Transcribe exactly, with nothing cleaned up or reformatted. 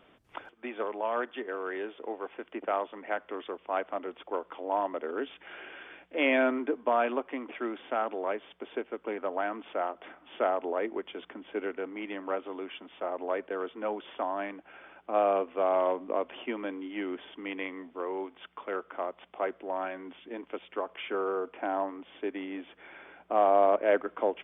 These are large areas, over fifty thousand hectares or five hundred square kilometers. And by looking through satellites, specifically the Landsat satellite, which is considered a medium-resolution satellite, there is no sign of uh, of human use, meaning roads, clear cuts, pipelines, infrastructure, towns, cities, uh, agriculture.